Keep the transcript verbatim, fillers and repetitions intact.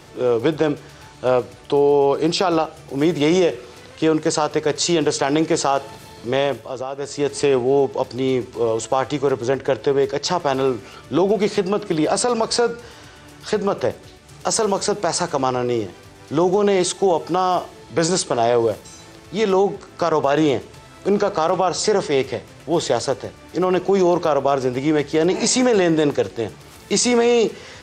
With them. तो इंशाल्लाह उम्मीद यही है कि उनके साथ एक अच्छी अंडरस्टैंडिंग के साथ मैं आज़ाद हैसियत से वो अपनी उस पार्टी को रिप्रेजेंट करते हुए एक अच्छा पैनल लोगों की खिदमत के लिए, असल मकसद खिदमत है, असल मकसद पैसा कमाना नहीं है। लोगों ने इसको अपना बिज़नेस बनाया हुआ है, ये लोग कारोबारी हैं, इनका कारोबार सिर्फ एक है, वो सियासत है। इन्होंने कोई और कारोबार ज़िंदगी में किया नहीं, इसी में लेन देन करते हैं, इसी में ही